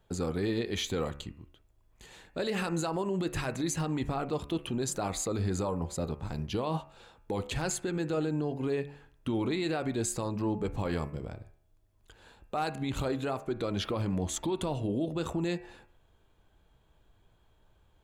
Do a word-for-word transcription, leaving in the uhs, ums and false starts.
هزاره اشتراکی بود. ولی همزمان اون به تدریس هم میپرداخت و تونست در سال هزار و نهصد و پنجاه با کسب مدال نقره دوره دبیرستان رو به پایان ببره. بعد میخائیل رفت به دانشگاه مسکو تا حقوق بخونه